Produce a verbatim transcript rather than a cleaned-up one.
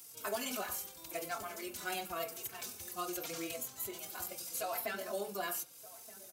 I wanted in glass. I did not want a really high-end product with these kind of all these other ingredients sitting in plastic. So I found an old glass.